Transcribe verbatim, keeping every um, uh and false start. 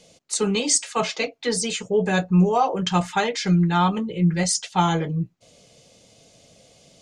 Zunächst versteckte sich Robert Mohr unter falschem Namen in Westfalen.